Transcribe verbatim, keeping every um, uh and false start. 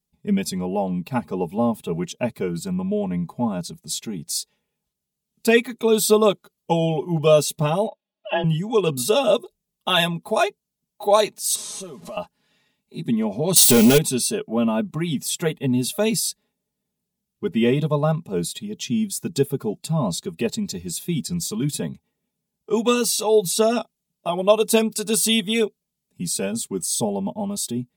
emitting a long cackle of laughter which echoes in the morning quiet of the streets. "Take a closer look, old Ubers pal, and you will observe I am quite, quite sober. Even your horse don't notice it when I breathe straight in his face." With the aid of a lamppost, he achieves the difficult task of getting to his feet and saluting. "Ubers, old sir, I will not attempt to deceive you," he says with solemn honesty.